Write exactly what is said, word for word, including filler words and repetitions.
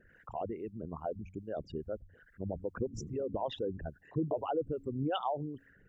gerade eben in einer halben Stunde erzählt hat, nochmal verkürzt hier darstellen kann. Und auf alle Fälle von mir auch ein